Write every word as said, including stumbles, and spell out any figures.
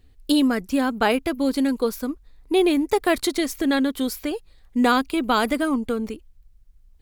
ఈ మధ్య బయట భోజనం కోసం నేను ఎంత ఖర్చు చేస్తున్నానో చూస్తే నాకే బాధగా ఉంటోంది.